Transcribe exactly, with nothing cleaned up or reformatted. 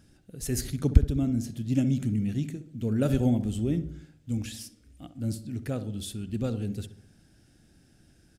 s'inscrit complètement dans cette dynamique numérique dont l'Aveyron a besoin. Donc, dans le cadre de ce débat d'orientation,